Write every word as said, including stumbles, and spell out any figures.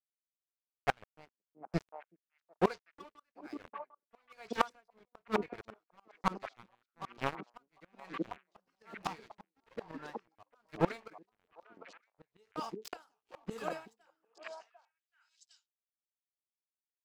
俺、仕事でもないよ。君が一番最初に言ってくれた半年間、よねんでしょ。でもないですか。ごねんぐらい。あ、来た。これは来た。